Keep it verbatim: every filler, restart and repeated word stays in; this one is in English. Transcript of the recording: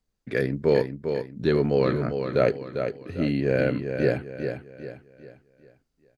game, but, game, but they were more and more that, that he, um, yeah, yeah, yeah, yeah, yeah.